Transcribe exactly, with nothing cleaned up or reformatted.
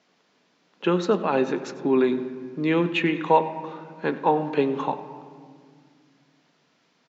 Joseph Isaac Schooling Neo Chwee Kok and Ong Peng Hock